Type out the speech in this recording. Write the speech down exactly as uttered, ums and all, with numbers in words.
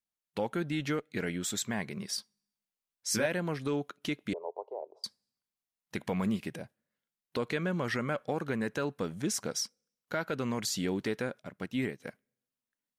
Tokio dydžio yra jūsų smegenys. Sveria maždaug kiek pieno pakelis. Tik pamanykite, tokiame mažame organe telpa viskas, ką kada nors jautėte ar patyrėte.